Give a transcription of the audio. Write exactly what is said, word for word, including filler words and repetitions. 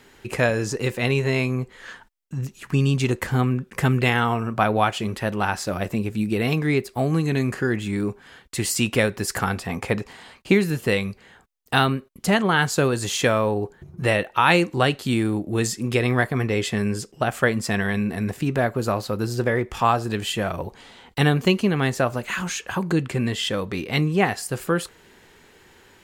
because if anything, we need you to come come down by watching Ted Lasso. I think if you get angry, it's only going to encourage you to seek out this content. Here's the thing. Um, Ted Lasso is a show that I, like you, was getting recommendations left, right, and center, and, and the feedback was also, this is a very positive show. And I'm thinking to myself, like, how how good can this show be? And yes, the first